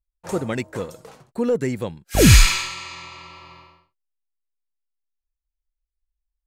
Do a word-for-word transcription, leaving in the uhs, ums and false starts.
മുപ്പത് മണിക്ക് കുലദൈവം.